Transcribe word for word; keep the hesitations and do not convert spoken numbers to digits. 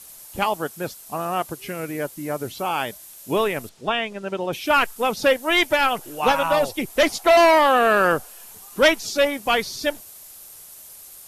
Calvert missed on an opportunity at the other side. Williams, Lang in the middle, a shot, glove save, rebound. Wow. Lewandowski, they score! Great save by Simp.